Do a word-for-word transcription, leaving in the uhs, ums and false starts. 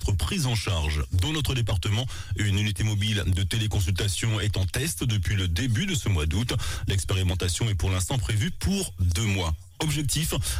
prise en charge. Dans notre département, une unité mobile de téléconsultation est en test depuis le début de ce mois d'août. L'expérimentation est pour l'instant prévue pour deux mois. Objectif,